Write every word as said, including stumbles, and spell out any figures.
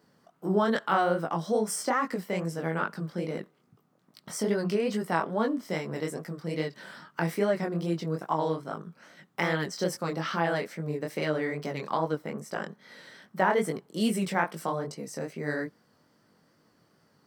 one of a whole stack of things that are not completed. So to engage with that one thing that isn't completed, I feel like I'm engaging with all of them. And it's just going to highlight for me the failure in getting all the things done. That is an easy trap to fall into. So if you're